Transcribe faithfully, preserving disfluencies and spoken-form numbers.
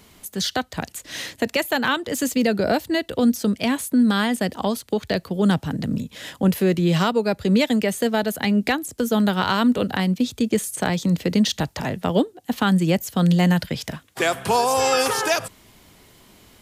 des Stadtteils. Seit gestern Abend ist es wieder geöffnet und zum ersten Mal seit Ausbruch der Corona-Pandemie. Und für die Harburger Premierengäste war das ein ganz besonderer Abend und ein wichtiges Zeichen für den Stadtteil. Warum, erfahren Sie jetzt von Lennart Richter. Der Puls, der